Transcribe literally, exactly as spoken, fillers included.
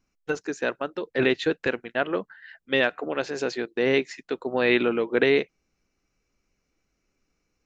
que esté armando, el hecho de terminarlo me da como una sensación de éxito, como de lo logré.